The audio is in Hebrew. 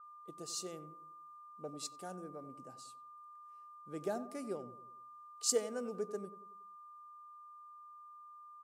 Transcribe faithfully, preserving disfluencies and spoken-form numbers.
את השם במשכן ובמקדש. וגם כיום, כשאין לנו בית המקדש,